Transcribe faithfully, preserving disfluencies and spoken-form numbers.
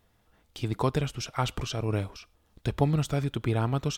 και ειδικότερα στους άσπρους αρουραίους. Το επόμενο στάδιο του πειράματος